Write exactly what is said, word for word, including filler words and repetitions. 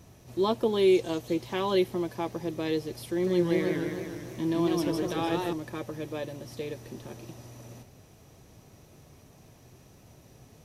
Luckily, a fatality from a copperhead bite is extremely rare, and no one has ever died from a copperhead bite in the state of Kentucky.